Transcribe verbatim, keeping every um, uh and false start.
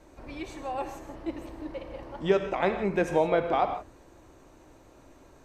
Wie schwarz ist leer? Ja, danke, das war mein Papa.